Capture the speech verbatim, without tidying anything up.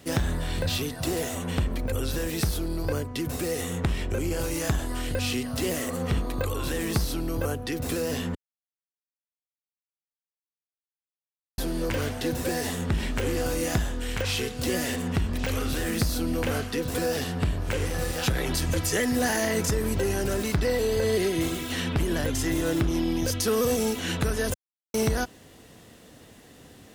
Yeah, she dead because very soon my debate. Oh yeah, yeah, she dead because very soon my debate. Soon my debate. Oh yeah, yeah, she dead because very soon my debate. Trying to pretend like every day on holiday. Be like say your name is Tony, cause you're